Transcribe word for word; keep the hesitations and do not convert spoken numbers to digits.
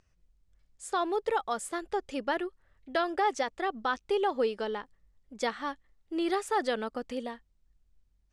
ସମୁଦ୍ର ଅଶାନ୍ତ ଥିବାରୁ ଡଙ୍ଗା ଯାତ୍ରା ବାତିଲ ହୋଇଗଲା, ଯାହା ନିରାଶାଜନକ ଥିଲା।